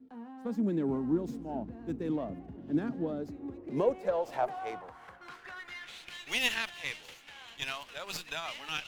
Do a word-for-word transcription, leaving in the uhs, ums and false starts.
especially when they were real small, that they loved. And that was, motels have cable. We didn't have cable. You know, that was a doubt. We're not